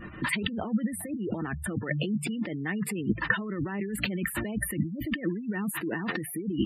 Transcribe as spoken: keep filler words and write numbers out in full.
Taking over the city on October eighteenth and nineteenth, Coda riders can expect significant reroutes throughout the city.